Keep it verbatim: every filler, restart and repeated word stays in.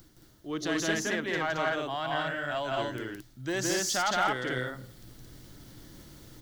which I simply have titled Honor Elders. This chapter